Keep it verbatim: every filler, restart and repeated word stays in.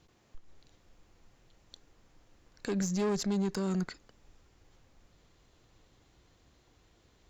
как сделать мини танк